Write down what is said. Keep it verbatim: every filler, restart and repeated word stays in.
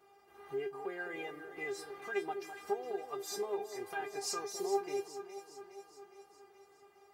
The aquarium is pretty much full of smoke. In fact, it's so smoky